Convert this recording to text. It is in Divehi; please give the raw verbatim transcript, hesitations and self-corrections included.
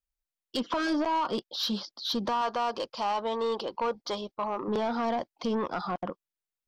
އިފާޒާ ޝިދާދާގެ ކައިވެނީގެ ގޮށް ޖެހިފަހުން މިއަހަރަށް ތިން އަހަރު